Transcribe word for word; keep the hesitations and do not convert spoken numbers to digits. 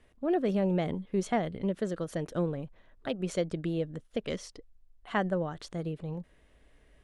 One of the young men, whose head, in a physical sense only, might be said to be of the thickest, had the watch that evening.